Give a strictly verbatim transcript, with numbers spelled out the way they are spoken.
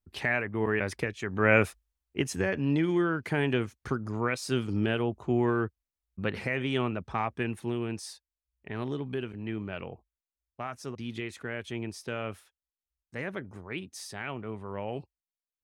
category, as Catch Your Breath. It's that newer kind of progressive metalcore, but heavy on the pop influence and a little bit of new metal. Lots of D J scratching and stuff. They have a great sound overall.